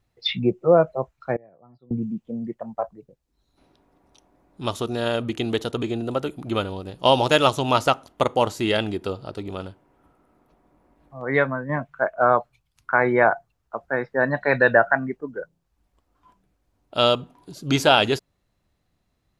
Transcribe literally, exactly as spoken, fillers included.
gitu atau kayak langsung dibikin di tempat gitu? Maksudnya bikin batch atau bikin di tempat tuh gimana maksudnya? Oh, maksudnya langsung masak per porsian gitu atau gimana? Oh iya, maksudnya kayak uh, kayak apa istilahnya kayak dadakan gitu gak? Uh, bisa aja